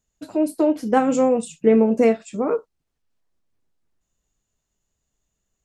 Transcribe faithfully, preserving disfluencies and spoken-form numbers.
constante d'argent supplémentaire, tu vois.